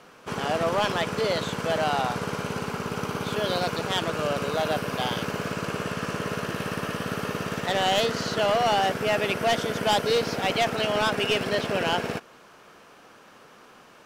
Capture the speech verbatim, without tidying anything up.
Now it'll run like this, but uh, as soon as I let the handle go, it'll let up and down. Anyways, so uh, if you have any questions about this, I definitely will not be giving this one up.